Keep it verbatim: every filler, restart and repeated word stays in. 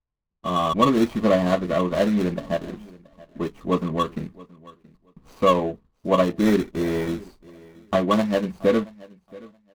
Uh, one of the issues that I have is I was adding it in the headers, which wasn't working. So what I did is I went ahead, instead of